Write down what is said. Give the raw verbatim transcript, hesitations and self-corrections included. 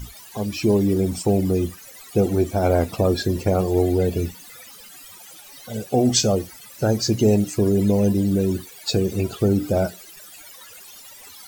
I'm sure you'll inform me that we've had our close encounter already. And also, thanks again for reminding me to include that